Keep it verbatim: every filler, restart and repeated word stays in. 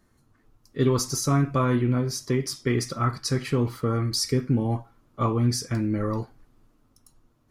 It was designed by United States-based architectural firm Skidmore, Owings and Merrill.